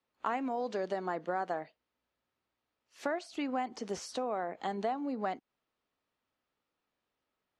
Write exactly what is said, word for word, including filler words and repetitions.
I'm older than my brother. First we went to the store, and then we went